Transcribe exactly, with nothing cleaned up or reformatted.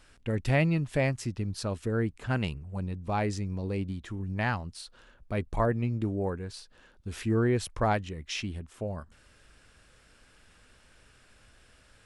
D'Artagnan fancied himself very cunning when advising Milady to renounce, by pardoning De Wardes, the furious project she had formed.